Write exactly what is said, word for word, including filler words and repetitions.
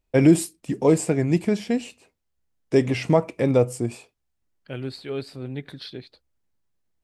Er löst die äußere Nickelschicht. Der Geschmack ändert sich. Er löst die äußere Nickelschicht.